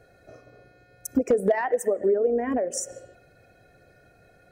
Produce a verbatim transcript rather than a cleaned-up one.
Because that is what really matters.